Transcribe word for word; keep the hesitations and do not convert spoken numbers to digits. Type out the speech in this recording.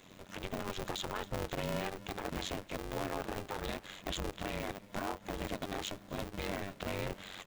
En su caso más de un trailer que parece ser que bueno, rentable, es un trailer pro, es decir, que también se puede ver el trailer